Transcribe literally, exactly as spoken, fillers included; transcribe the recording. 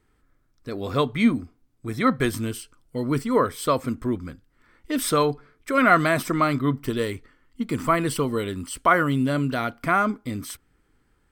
that will help you with your business or with your self-improvement. If so, join our mastermind group today. You can find us over at inspiring them dot com.